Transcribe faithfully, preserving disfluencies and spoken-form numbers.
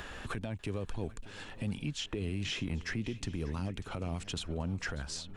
could not give up hope, and each day she entreated to be allowed to cut off just one tress.